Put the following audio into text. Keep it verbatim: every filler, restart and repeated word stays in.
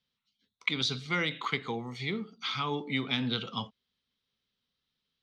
give us a very quick overview how you ended up